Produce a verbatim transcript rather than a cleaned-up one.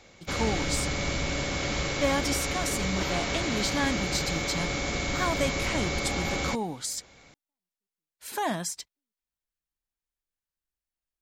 course. They are discussing with their English language teacher how they coped with the course. First,